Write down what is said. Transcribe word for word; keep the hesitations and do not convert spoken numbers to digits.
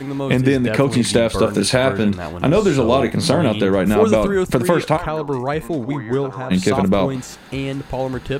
and then the coaching staff stuff that's happened. I know there's a lot of concern out there right now about, for the first time, caliber rifle, we will have soft points and polymer tips.